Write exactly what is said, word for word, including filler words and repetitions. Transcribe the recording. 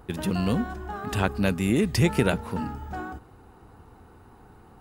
এর জন্য ঢাকনা দিয়ে ঢেকে রাখুন।